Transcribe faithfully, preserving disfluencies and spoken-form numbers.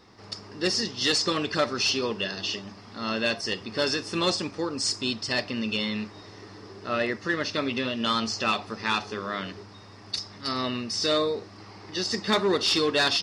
This is just going to cover shield dashing. Uh, that's it, because it's the most important speed tech in the game. Uh, you're pretty much going to be doing it non-stop for half the run. Um, so, just to cover what shield dashing